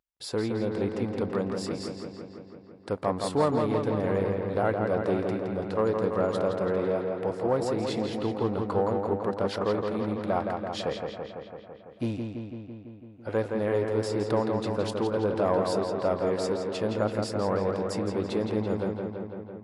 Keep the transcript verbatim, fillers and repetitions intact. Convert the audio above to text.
Sëri në drejtim të brendësisë. Të pamësuar me jetën e re, larg nga deti, në trojet e vrazhda të reja, pothuajse ishin zhdukur në kohën kur për ta shkruar primi plak, she. I. Rreth neretëve si jetonin gjithashtu edhe daurësët, taverset, qendra fisnore e të cilëve gjendjen në vend